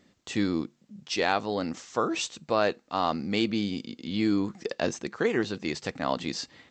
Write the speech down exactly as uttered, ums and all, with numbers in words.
to Javelin first, but um, maybe you, as the creators of these technologies,